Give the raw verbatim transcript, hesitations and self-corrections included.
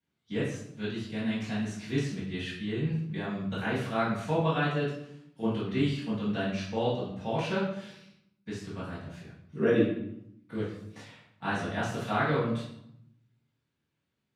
Jetzt würde ich gerne ein kleines Quiz mit dir spielen. Wir haben drei Fragen vorbereitet, rund um dich, rund um deinen Sport und Porsche. Bist du bereit dafür? Ready. Gut. Also, erste Frage und